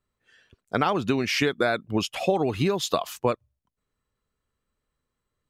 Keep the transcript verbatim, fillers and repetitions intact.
And I was doing shit that was total heel stuff. But